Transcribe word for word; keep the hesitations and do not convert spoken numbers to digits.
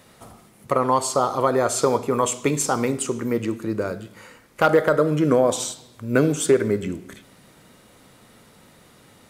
para a nossa avaliação aqui, o nosso pensamento sobre mediocridade. Cabe a cada um de nós não ser medíocre.